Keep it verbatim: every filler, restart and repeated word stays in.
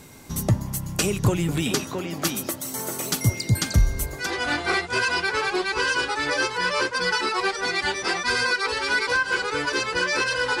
El colibrí. El colibrí.